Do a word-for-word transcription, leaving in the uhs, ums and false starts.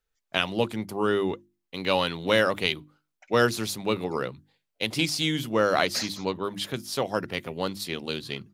and I'm looking through and going, where, okay, where's there some wiggle room? And T C U's where I see some wiggle room just because it's so hard to pick a one seed losing.